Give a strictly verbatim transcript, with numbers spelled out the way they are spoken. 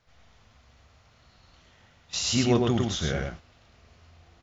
Сила Турция.